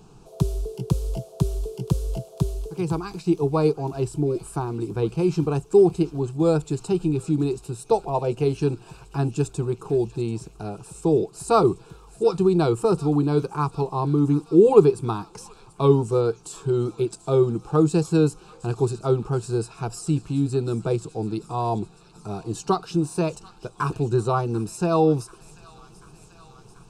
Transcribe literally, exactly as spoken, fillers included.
Okay, so I'm actually away on a small family vacation, but I thought it was worth just taking a few minutes to stop our vacation and just to record these uh, thoughts. So, what do we know? First of all, we know that Apple are moving all of its Macs over to its own processors, and of course its own processors have C P Us in them based on the ARM uh, instruction set that Apple designed themselves.